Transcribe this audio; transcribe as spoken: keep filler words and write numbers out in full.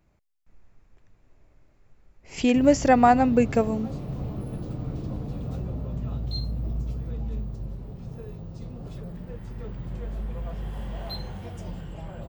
фильмы с романом быковым